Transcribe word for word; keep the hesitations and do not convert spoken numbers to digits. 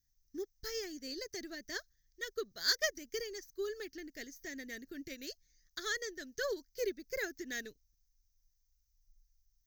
ముప్పై ఐదేళ్ల తరువాత నాకు బాగా దగ్గరైన స్కూల్మేట్లను కలుస్తానని అనుకుంటేనే ఆనందంతో ఉక్కిరిబిక్కిరవుతున్నాను.